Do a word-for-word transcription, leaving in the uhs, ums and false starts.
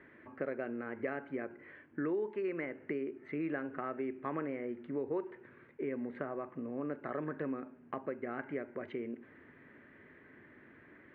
කරගන්නා જાතියක් ලෝකයේම ඇත්තේ ශ්‍රී ලංකාවේ පමණයි කිවහොත් එය මුසාවක් නොවන තරමටම අප જાතියක් වශයෙන්